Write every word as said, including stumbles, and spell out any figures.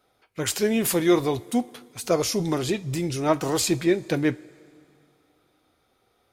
L'extrem inferior del tub estava submergit dins un altre recipient també.